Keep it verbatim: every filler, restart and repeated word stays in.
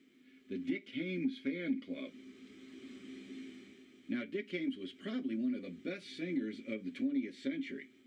the Dick Haymes Fan Club. Now, Dick Haymes was probably one of the best singers of the twentieth century.